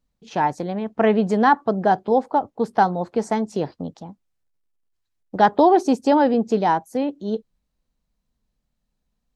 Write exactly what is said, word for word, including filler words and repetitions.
излучателями проведена подготовка к установке сантехники. Готова система вентиляции и